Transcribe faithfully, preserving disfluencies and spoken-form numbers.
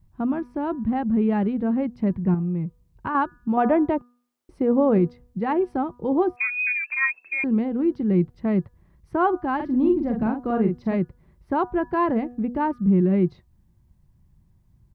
हमर सब भाई भैयारी रहैत छथि गाम में। आब मॉडर्न टेक्नोलॉजी सेहो अछि, जाहिसँ ओहो में रुचि लैत छथि। सब काज नीक जकाँ करैत छथि। सब प्रकारे विकास भेल अछि।